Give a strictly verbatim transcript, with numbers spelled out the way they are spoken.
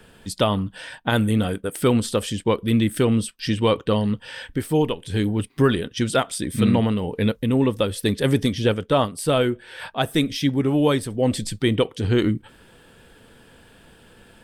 she's done, and you know the film stuff she's worked, the indie films she's worked on before Doctor Who was brilliant. She was absolutely phenomenal mm. in in all of those things, everything she's ever done. So I think she would have always have wanted to be in Doctor Who.